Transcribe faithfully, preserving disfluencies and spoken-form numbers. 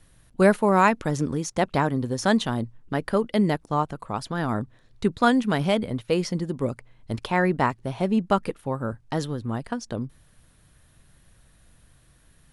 Wherefore I presently stepped out into the sunshine, my coat and neckcloth across my arm, to plunge my head and face into the brook and carry back the heavy bucket for her, as was my custom.